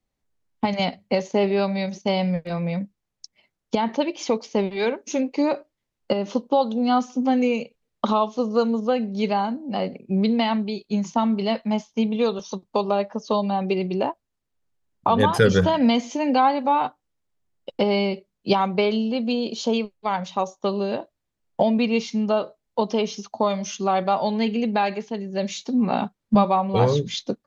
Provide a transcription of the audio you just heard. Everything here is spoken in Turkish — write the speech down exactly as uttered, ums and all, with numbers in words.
Hani e, seviyor muyum, sevmiyor muyum? Yani tabii ki çok seviyorum. Çünkü e, futbol dünyasında hani hafızamıza giren, yani bilmeyen bir insan bile Messi'yi biliyordur. Futbolla alakası olmayan biri bile. E Ama tabii. işte Messi'nin galiba e, yani belli bir şey varmış, hastalığı. on bir yaşında o teşhis koymuşlar. Ben onunla ilgili bir belgesel izlemiştim de babamla O açmıştık.